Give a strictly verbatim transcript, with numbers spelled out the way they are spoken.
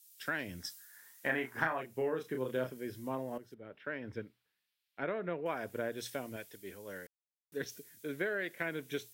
trains. And he kind of like bores people to death with these monologues about trains. And I don't know why, but I just found that to be hilarious. There's a very kind of just